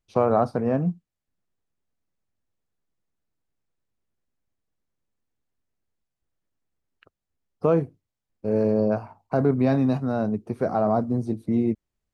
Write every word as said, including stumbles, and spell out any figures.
شهر العسل يعني. طيب، آه، حابب يعني ان احنا نتفق على ميعاد ننزل فيه